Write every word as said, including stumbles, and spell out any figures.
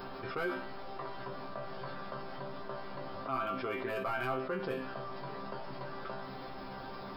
through. And I'm sure you can hear by now it's printing.